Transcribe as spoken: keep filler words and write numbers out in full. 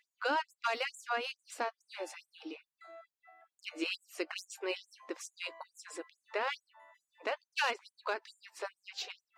как поля свои красотой озарили. Сидельцы красные ленты в свои косы заплетали, да к празднику готовиться начали.